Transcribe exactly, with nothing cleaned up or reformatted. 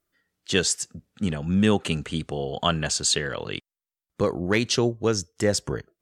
just, you know, milking people unnecessarily. But Rachel was desperate.